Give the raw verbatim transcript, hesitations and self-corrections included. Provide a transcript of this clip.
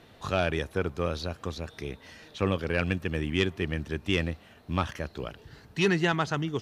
dibujar y hacer todas esas cosas que son lo que realmente me divierte y me entretiene más que actuar. ¿Tienes ya más amigos